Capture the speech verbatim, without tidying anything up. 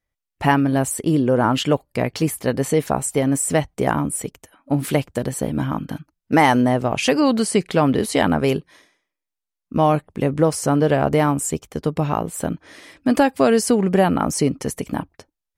Pamelas illorange lockar klistrade sig fast i hennes svettiga ansikte. Hon fläktade sig med handen. Men varsågod och cykla om du så gärna vill. Mark blev blossande röd i ansiktet och på halsen, men tack vare solbrännan syntes det knappt.